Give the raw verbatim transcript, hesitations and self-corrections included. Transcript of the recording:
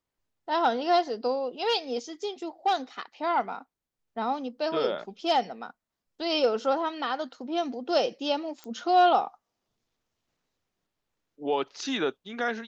但好像一开始都因为你是进去换卡片嘛，然后你背后有图片的嘛，所以有时候他们拿的图片不对 ，D M 扶车了。我记得应该是